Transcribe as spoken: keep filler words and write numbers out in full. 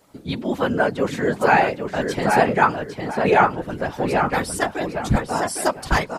一部分呢就是在呃前三章，前三章部分在后三章。Separate subtype